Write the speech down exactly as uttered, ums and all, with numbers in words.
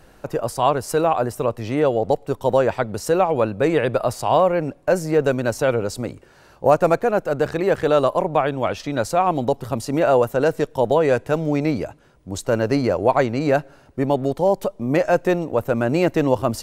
أسعار السلع الاستراتيجية وضبط قضايا حجب السلع والبيع بأسعار أزيد من السعر الرسمي. وتمكنت الداخلية خلال أربع وعشرين ساعة من ضبط خمسمائة وثلاث قضايا تموينية مستندية وعينية بمضبوطات مئة وثمانية وخمسين